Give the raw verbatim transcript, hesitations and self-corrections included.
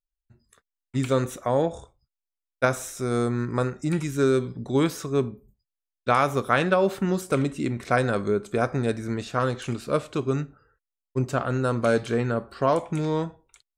wie sonst auch, dass ähm, man in diese größere Blase reinlaufen muss, damit die eben kleiner wird. Wir hatten ja diese Mechanik schon des Öfteren, unter anderem bei Jaina Proudmoore,